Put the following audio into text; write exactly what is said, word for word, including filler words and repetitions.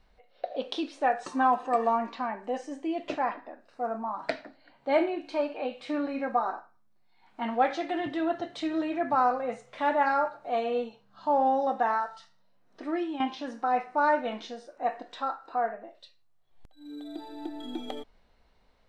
It keeps that smell for a long time. This is the attractant for the moth. Then you take a two liter bottle. And what you're going to do with the two liter bottle is cut out a hole about three inches by five inches at the top part of it.